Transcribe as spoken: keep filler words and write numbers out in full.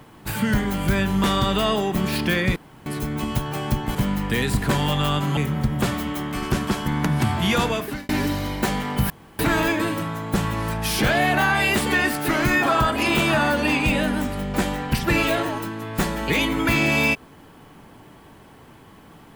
Fühl, wenn man da oben steht, das kann an mir. Ja, aber fühl, fühl, schöner ist das Gefühl, wenn ich ein Lied spiel in mir.